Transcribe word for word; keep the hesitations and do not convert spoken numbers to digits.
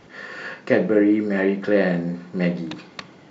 Cadbury Marie Claire and Maggi